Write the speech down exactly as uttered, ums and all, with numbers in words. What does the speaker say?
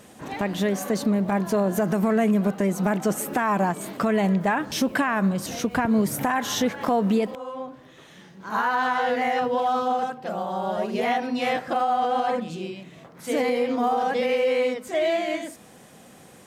Także jesteśmy bardzo zadowoleni, bo to jest bardzo stara kolęda. Szukamy, szukamy u starszych kobiet. Ale o to jem nie chodzi, cy młody, cy